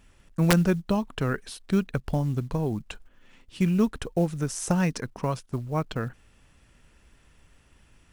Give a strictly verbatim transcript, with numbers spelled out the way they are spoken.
And when the doctor stood upon the boat, he looked over the side across the water.